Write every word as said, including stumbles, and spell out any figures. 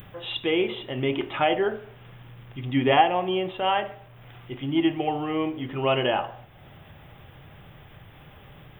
space and make it tighter, you can do that on the inside. If you needed more room, you can run it out.